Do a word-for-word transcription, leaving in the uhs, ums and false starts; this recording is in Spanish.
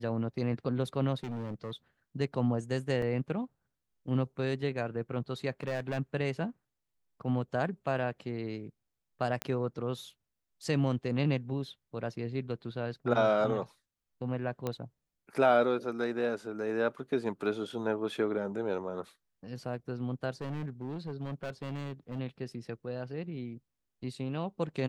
ya uno tiene con los conocimientos de cómo es desde dentro, uno puede llegar de pronto sí a crear la empresa como tal para que, para que otros se monten en el bus, por así decirlo. Tú sabes cómo, cómo Claro, es, cómo es la cosa. claro, esa es la idea, esa es la idea porque siempre eso es un negocio grande, mi hermano. Exacto, es montarse en el bus, es montarse en el, en el que sí se puede hacer y, y si no, ¿por qué